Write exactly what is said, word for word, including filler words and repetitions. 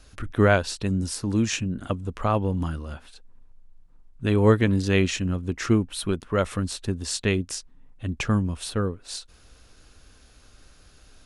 progressed in the solution of the problem I left. The organization of the troops with reference to the states and term of service.